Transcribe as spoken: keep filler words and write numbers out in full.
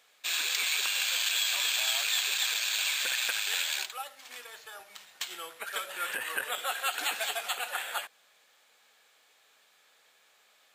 Black people hear that shit, we, you know, cut, cut,